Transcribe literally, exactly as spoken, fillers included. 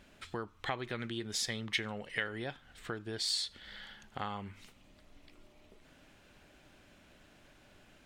we're probably going to be in the same general area for this um,